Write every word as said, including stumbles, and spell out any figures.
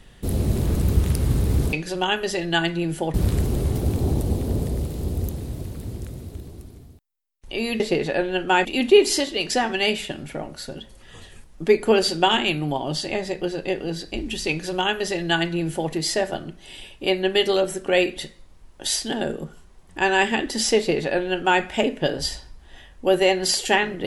And I was in nineteen forty. You did it, and my, you did sit an examination for Oxford, because mine was yes, it was it was interesting because mine was in nineteen forty-seven, in the middle of the great snow, and I had to sit it, and my papers were then stranded.